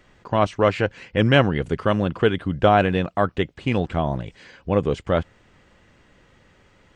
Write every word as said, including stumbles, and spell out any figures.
across Russia in memory of the Kremlin critic who died in an Arctic penal colony. One of those press